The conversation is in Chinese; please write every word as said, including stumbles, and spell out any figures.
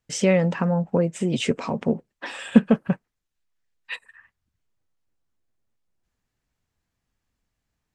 有些人他们会自己去跑步。